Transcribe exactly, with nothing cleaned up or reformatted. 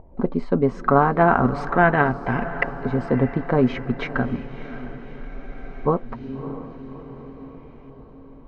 proti sobě skládá a rozkládá tak, že se dotýkají špičkami. Bod